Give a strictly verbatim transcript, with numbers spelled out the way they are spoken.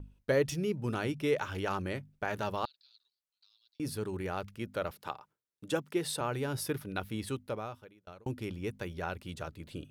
پیٹھنی بُنائی کے احیاء میں پیداوار کا رخ علامتی ضروریات کی طرف تھا جبکہ ساڑیاں صرف نفیس الطبع خریداروں کے لیے تیار کی جاتی تھیں۔